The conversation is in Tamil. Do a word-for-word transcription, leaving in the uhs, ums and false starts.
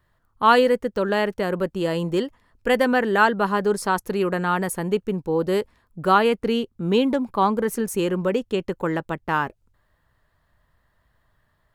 ஆயிரத்து தொள்ளாயிரத்து அறுபத்தி ஐந்தில் பிரதமர் லால் பகாதூர் சாஸ்திரியுடனான சந்திப்பின்போது காயத்ரி மீண்டும் காங்கிரஸில் சேரும்படி கேட்டுக் கொள்ளப்பட்டார்.